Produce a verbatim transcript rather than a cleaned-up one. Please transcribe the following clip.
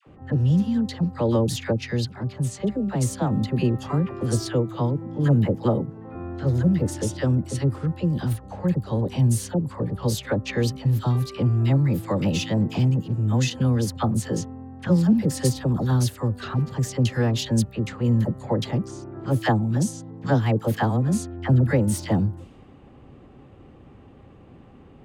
The mediotemporal lobe structures are considered by some to be part of the so-called limbic lobe. The limbic system is a grouping of cortical and subcortical structures involved in memory formation and emotional responses. The limbic system allows for complex interactions between the cortex, the thalamus, the hypothalamus, and the brainstem.